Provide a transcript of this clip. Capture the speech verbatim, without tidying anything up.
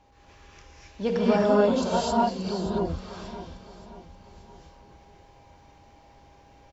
Я говорю, что жду.